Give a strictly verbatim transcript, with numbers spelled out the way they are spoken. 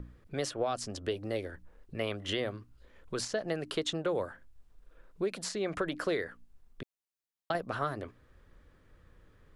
Miss Watson's big nigger, named Jim, was setting in the kitchen door. We could see him pretty clear, because of the light behind him.